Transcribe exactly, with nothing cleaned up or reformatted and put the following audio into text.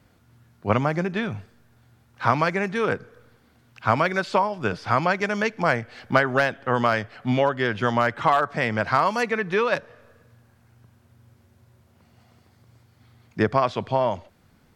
What am I going to do? How am I going to do it? How am I going to solve this? How am I going to make my, my rent or my mortgage or my car payment? How am I going to do it? The Apostle Paul